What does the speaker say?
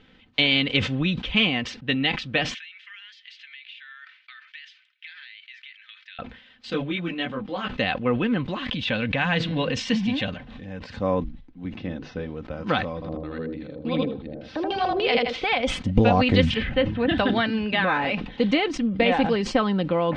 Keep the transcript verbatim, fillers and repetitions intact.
And if we can't, the next best thing for us is to make sure our best guy is getting hooked up. So we would never block that. Where women block each other, guys will assist mm-hmm. each other. Yeah, it's called, we can't say what that's right. called on the radio. We, well, we assist, Blockage. But we just assist with the one guy. Right. The dibs basically yeah. is telling the girl,